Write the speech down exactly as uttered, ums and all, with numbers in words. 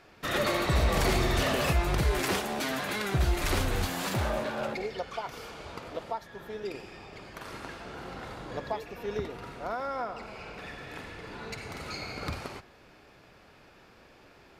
Ini lepas, lepas to filling, lepas to filling. Ah.